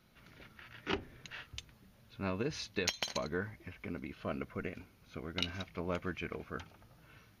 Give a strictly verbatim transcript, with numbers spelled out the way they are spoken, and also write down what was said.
So now this stiff bugger is going to be fun to put in. So we're going to have to leverage it over